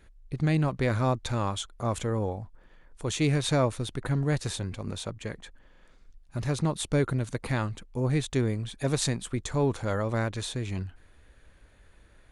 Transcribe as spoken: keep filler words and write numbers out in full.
It may not be a hard task, after all, for she herself has become reticent on the subject, and has not spoken of the Count or his doings ever since we told her of our decision.